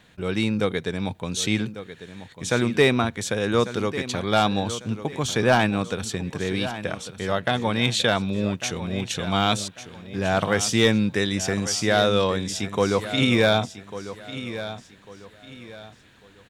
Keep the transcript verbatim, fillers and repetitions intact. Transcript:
lo lindo que tenemos con Sil, que sale un tema, que sale el otro, que charlamos, un poco se da en otras entrevistas, pero acá con ella mucho, mucho más. La reciente licenciado en psicología,